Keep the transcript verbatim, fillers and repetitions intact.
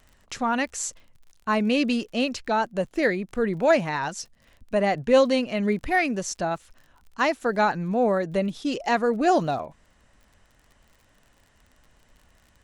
Tronics, I maybe ain't got the theory Pretty Boy has, but at building and repairing the stuff, I've forgotten more than he ever will know.